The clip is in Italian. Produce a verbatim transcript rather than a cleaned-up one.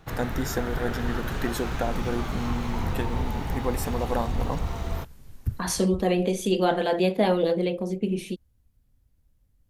tantissimo per raggiungere tutti i risultati per i, che, per i quali stiamo lavorando, no? Assolutamente sì, guarda, la dieta è una delle cose più difficili